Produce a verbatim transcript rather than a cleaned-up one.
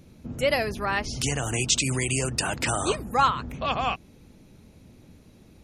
Dittos, Rush. Get on H D radio dot com. You rock.